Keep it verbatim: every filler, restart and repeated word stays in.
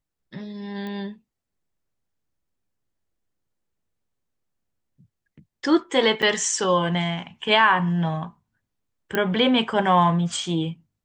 Mm, tutte le persone che hanno problemi economici